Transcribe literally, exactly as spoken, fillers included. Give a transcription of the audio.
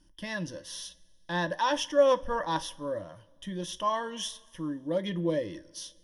Kansas. Add astra per aspera to the stars through rugged ways.